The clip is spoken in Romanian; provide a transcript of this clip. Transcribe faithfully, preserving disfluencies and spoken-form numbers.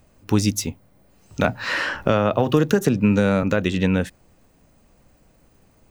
poziții. Da? Autoritățile din, da, deci din